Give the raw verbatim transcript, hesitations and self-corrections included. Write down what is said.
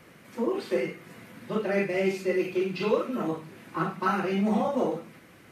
Forse potrebbe essere che il giorno appare nuovo